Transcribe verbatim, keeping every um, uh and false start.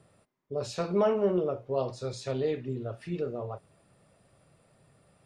La setmana en la qual se celebri la Fira de la